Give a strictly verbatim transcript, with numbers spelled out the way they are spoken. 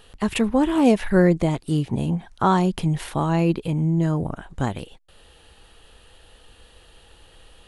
After what I have heard that evening, I confide in nobody.